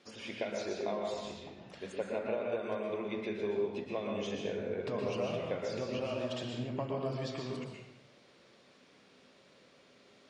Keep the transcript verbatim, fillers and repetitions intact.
Rusyfikację Austrii. Więc tak naprawdę mam drugi tytuł dyplom inżynier. Dobrze, dobrze, ale jeszcze nie padło nazwisko.